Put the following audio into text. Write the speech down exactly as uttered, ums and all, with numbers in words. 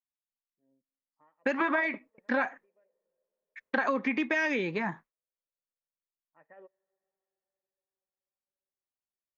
फिर भी भाई ओटीटी पे आ गई है क्या?